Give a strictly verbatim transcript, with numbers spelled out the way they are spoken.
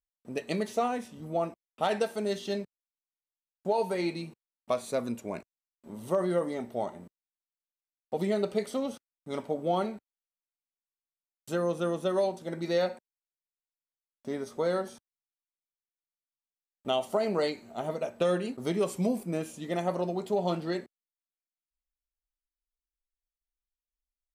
The image size, you want high definition, twelve eighty by seven twenty. Very, very important. Over here in the pixels, you're going to put one, zero, zero, zero. It's going to be there. See the squares? Now frame rate, I have it at thirty. Video smoothness, you're going to have it all the way to one hundred.